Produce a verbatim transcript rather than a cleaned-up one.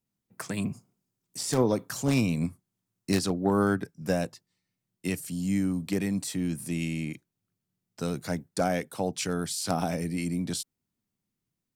Clean. So like clean is a word that if you get into the the like diet culture side, eating just